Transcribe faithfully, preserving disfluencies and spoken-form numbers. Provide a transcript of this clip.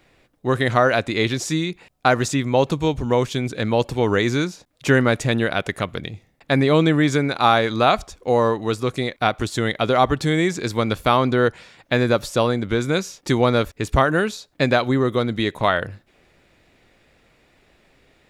Working hard at the agency, I received multiple promotions and multiple raises during my tenure at the company. And the only reason I left or was looking at pursuing other opportunities is when the founder ended up selling the business to one of his partners and that we were going to be acquired.